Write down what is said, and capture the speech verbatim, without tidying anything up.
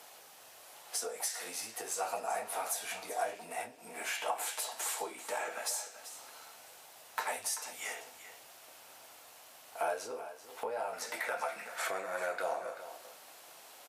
So exquisite Sachen einfach zwischen die alten Hemden gestopft. Pfui, Dalmes. Kein Stil. Also, woher haben Sie die Klamotten? Von einer Dame.